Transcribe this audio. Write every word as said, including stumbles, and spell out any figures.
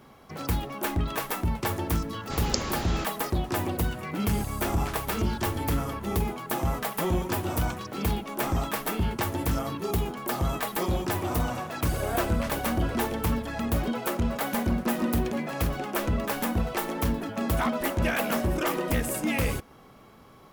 Capitaine Franck Kessier.